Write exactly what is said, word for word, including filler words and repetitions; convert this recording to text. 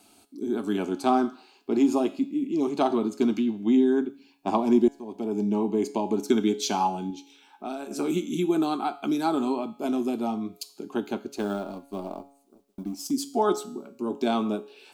every other time. But he's like, you know, he talked about it's going to be weird, how any baseball is better than no baseball, but it's going to be a challenge. Uh, so he, he went on. I, I mean, I don't know. I, I know that um, that Craig Calcaterra of uh, N B C Sports broke down that